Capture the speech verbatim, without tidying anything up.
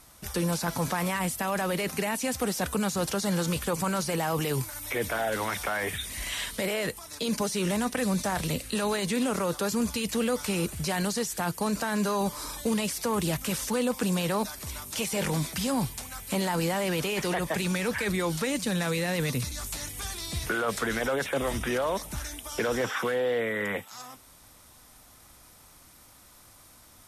Y nos acompaña a esta hora Beret. Gracias por estar con nosotros en los micrófonos de la W. ¿Qué tal? ¿Cómo estáis? Beret, imposible no preguntarle. Lo bello y lo roto es un título que ya nos está contando una historia. ¿Qué fue lo primero que se rompió en la vida de Beret o lo primero que vio bello en la vida de Beret? Lo primero que se rompió creo que fue